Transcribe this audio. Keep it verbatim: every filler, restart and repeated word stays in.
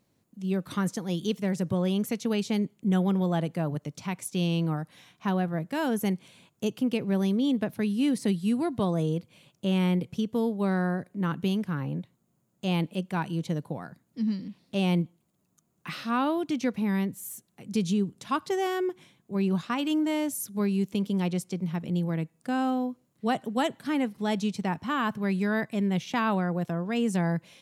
you're constantly, if there's a bullying situation, no one will let it go with the texting or however it goes. And it can get really mean. But for you, so you were bullied and people were not being kind and it got you to the core. Mm-hmm. And how did your parents, did you talk to them? Were you hiding this? Were you thinking I just didn't have anywhere to go? What what kind of led you to that path where you're in the shower with a razor